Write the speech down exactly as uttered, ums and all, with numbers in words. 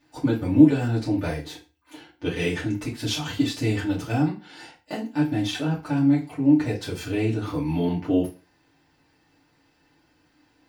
met mijn moeder aan het ontbijt. De regen tikte zachtjes tegen het raam en uit mijn slaapkamer klonk het tevreden gemompel.